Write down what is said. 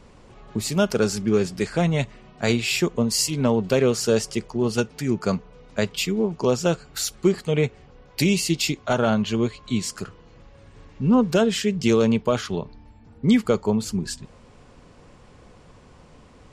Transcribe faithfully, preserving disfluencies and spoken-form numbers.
У сенатора сбилось дыхание, а еще он сильно ударился о стекло затылком, отчего в глазах вспыхнули тысячи оранжевых искр. Но дальше дело не пошло. Ни в каком смысле.